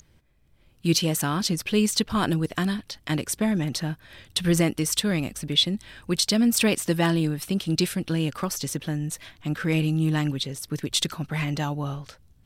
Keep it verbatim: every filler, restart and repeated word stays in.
U T S Art is pleased to partner with Anat and Experimenta to present this touring exhibition, which demonstrates the value of thinking differently across disciplines and creating new languages with which to comprehend our world.